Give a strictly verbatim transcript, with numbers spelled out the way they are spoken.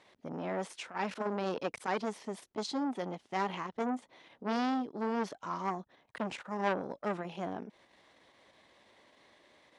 The merest trifle may excite his suspicions, and if that happens, we lose all control over him.